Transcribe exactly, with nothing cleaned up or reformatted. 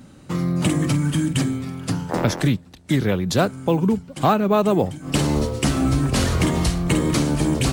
Escrit i realitzat pel grup Ara va de bo.